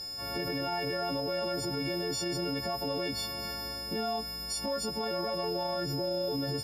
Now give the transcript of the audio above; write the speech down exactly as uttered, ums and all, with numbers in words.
Keep a good eye here on the Whalers to begin this season in a couple of weeks. You know, sports have played a rather large role in the history